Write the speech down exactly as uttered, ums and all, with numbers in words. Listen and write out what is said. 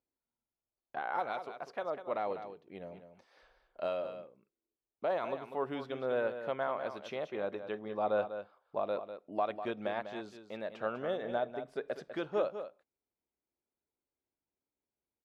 I, I, that's that's kind of like what I would do, you know. Um, but yeah, I'm looking forward to who's going to come out as a champion. I think there's going to be a lot of, lot of, lot of good matches in that tournament, and I think it's a, it's a good hook.